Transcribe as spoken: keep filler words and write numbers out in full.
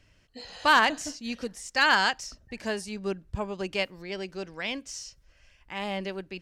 But you could start because you would probably get really good rent and it would be